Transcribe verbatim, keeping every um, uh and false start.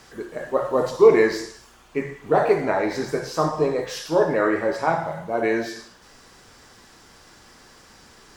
what, what's good is it recognizes that something extraordinary has happened. That is,